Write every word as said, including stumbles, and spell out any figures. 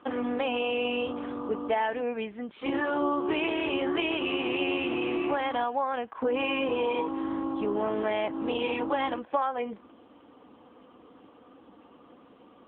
me without a reason to believe. When I wanna quit, you won't let me. When I'm falling